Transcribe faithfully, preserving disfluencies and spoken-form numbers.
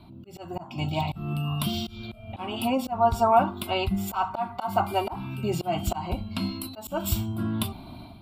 भिजत घातलेली आहे आणि हे जवळजवळ एक सात आठ तास आपल्याला भिजवायचं आहे. तसंच